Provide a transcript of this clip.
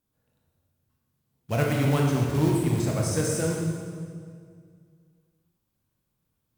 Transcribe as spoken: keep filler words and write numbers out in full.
Whatever you want to improve, you must have a system